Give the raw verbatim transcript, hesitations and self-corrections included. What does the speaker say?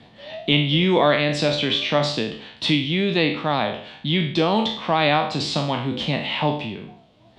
In you our ancestors trusted. To you they cried. You don't cry out to someone who can't help you.